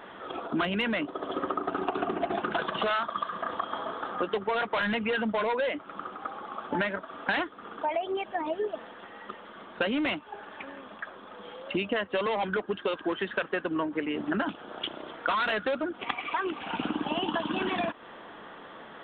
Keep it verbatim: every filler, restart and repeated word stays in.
महीने में? अच्छा, तो तुमको अगर पढ़ने दिया तुम पढ़ोगे? मैं हैं? पढ़ेंगे तो है ही। सही में? ठीक है, चलो हम लोग कुछ कोशिश करते हैं तुम लोगों के लिए, है ना? कहाँ रहते हो तुम? हम यहीं बगिया में रहते।